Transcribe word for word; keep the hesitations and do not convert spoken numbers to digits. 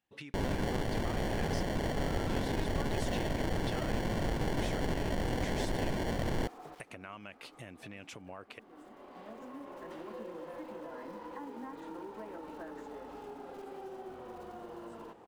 people that work to buy this. Those markets change over time. We're certainly an interesting economic and financial market.